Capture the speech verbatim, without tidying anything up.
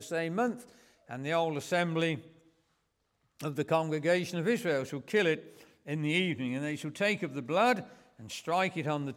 the same month, and the whole assembly of the congregation of Israel shall kill it in the evening, and they shall take of the blood and strike it on the